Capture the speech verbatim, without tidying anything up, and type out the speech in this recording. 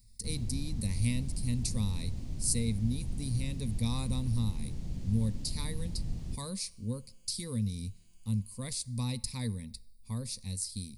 A deed the hand can try, save 'neath the hand of God on high, nor tyrant, harsh work tyranny, uncrushed by tyrant, harsh as he.